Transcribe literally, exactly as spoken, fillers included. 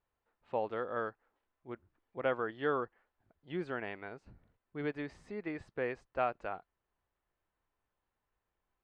folder, or would whatever your username is, we would do cd space dot dot.